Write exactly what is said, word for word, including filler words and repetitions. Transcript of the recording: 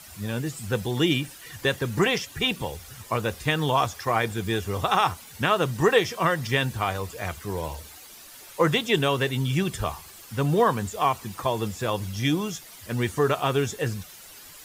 You know, this is the belief that the British people are the ten lost tribes of Israel. Ah, now the British aren't Gentiles after all. Or did you know that in Utah, the Mormons often call themselves Jews and refer to others as